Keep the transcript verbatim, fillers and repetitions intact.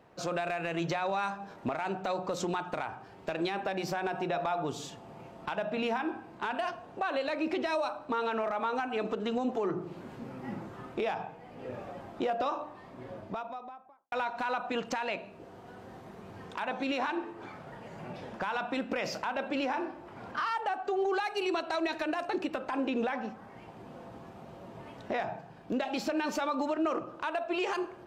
saudara dari Jawa merantau ke Sumatera, ternyata di sana tidak bagus. Ada pilihan? Ada, balik lagi ke Jawa. Mangan orang mangan, yang penting ngumpul. Iya, iya toh. Bapak-bapak kalah kalah pil caleg, ada pilihan. Kalah pilpres, ada pilihan. Ada, tunggu lagi lima tahun yang akan datang kita tanding lagi. Ya, tidak disenang sama gubernur, ada pilihan.